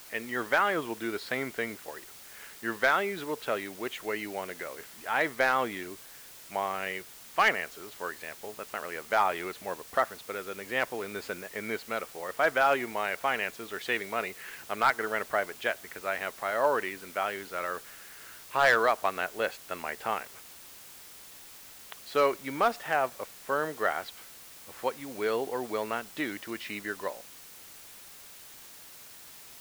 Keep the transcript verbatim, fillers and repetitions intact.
And your values will do the same thing for you. Your values will tell you which way you want to go. If I value my finances, for example, that's not really a value, it's more of a preference, but as an example in this in this metaphor, if I value my finances or saving money, I'm not going to rent a private jet because I have priorities and values that are higher up on that list than my time. So you must have a firm grasp of what you will or will not do to achieve your goal.